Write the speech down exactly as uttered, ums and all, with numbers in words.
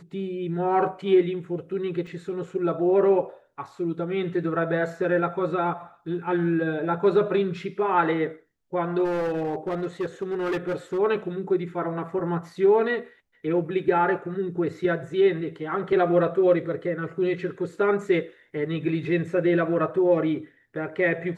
tutti i morti e gli infortuni che ci sono sul lavoro, assolutamente dovrebbe essere la cosa, la cosa principale quando, quando si assumono le persone, comunque di fare una formazione e obbligare comunque sia aziende che anche lavoratori, perché in alcune circostanze è negligenza dei lavoratori, perché più